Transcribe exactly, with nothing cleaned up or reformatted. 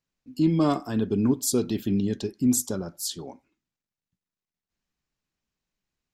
Immer eine benutzerdefinierte Installation.